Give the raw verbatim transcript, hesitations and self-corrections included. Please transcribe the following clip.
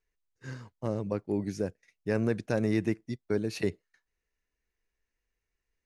Aa, bak o güzel. Yanına bir tane yedekleyip böyle şey.